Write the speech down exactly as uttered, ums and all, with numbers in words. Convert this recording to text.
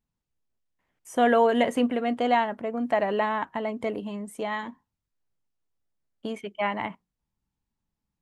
Solo le- simplemente le van a preguntar a la, a la inteligencia y se quedan ahí.